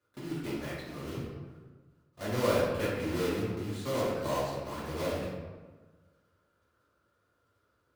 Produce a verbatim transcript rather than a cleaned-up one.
Please be next move. I know I have kept you waiting, but you saw the cost of my delay.